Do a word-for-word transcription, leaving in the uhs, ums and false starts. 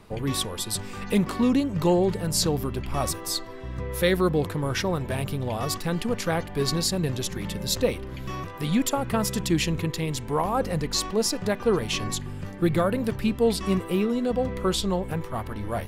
resources, including gold and silver deposits. Favorable commercial and banking laws tend to attract business and industry to the state. The Utah Constitution contains broad and explicit declarations regarding the people's inalienable personal and property rights.